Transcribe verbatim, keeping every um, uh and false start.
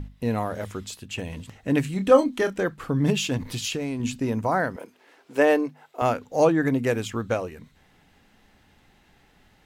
in our efforts to change. And if you don't get their permission to change the environment, then uh, all you're going to get is rebellion.